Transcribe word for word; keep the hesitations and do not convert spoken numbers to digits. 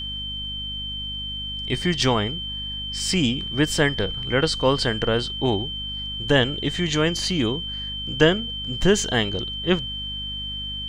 If you join C with center, let us call center as O, then if you join C O, then this angle, if